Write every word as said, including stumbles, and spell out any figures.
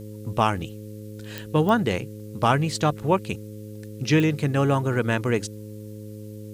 Barney. But one day, Barney stopped working. Jillian can no longer remember exactly